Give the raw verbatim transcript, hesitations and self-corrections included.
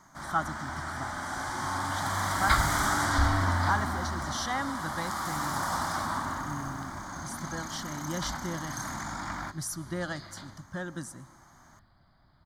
הפתיחה הזאת עם תקווה. א', יש לזה שם, וב', מסתבר שיש דרך מסודרת לטפל בזה.